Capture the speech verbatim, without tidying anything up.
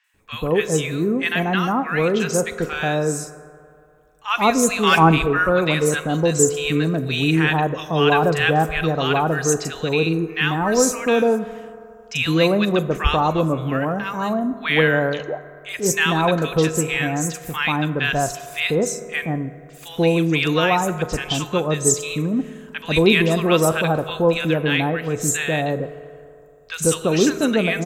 boat, boat as you, you and, and I'm, I'm not worried just because, because obviously on, on paper, paper when they assembled this team and we had a lot of depth, we had a lot of versatility, now we're sort of dealing with the problem of more, Alan, where it's now in the coach's hands to find the best fit and fully realize the potential of this team. I believe D'Angelo Russell had a quote the other night where he said, the solutions and the